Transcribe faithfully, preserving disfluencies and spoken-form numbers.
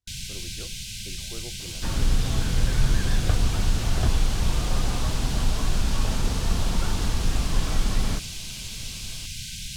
proveyó el juego que la